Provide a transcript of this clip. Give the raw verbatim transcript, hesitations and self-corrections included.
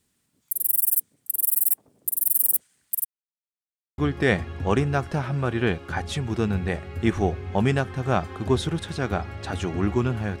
죽을 때 어린 낙타 한 마리를 같이 묻었는데 이후 어미 낙타가 그곳으로 찾아가 자주 울고는 하였다.